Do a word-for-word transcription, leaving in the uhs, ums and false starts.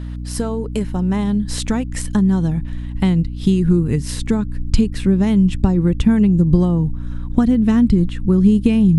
So if a man strikes another, and he who is struck takes revenge by returning the blow, what advantage will he gain?